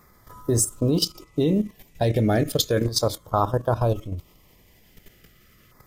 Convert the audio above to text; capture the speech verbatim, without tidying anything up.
ist nicht in allgemeinverständlicher Sprache gehalten.